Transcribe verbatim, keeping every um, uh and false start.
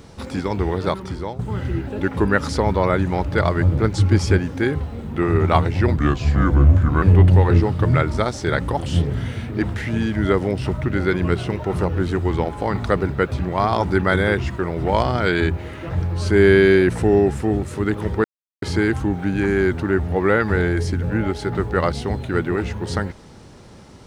Artisans, de vrais artisans, de commerçants dans l'alimentaire avec plein de spécialités de la région, bien sûr, et puis même d'autres régions comme l'Alsace et la Corse. Et puis nous avons surtout des animations pour faire plaisir aux enfants, une très belle patinoire, des manèges que l'on voit. Et c'est, faut, faut, faut décompresser, il faut oublier tous les problèmes et c'est le but de cette opération qui va durer jusqu'au cinq.